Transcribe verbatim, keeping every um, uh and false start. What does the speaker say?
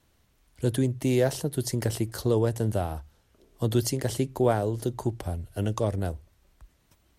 Rydw i'n deall nad wyt ti'n gallu clywed yn dda, ond wyt ti'n gallu gweld y cwpan yn y gornel.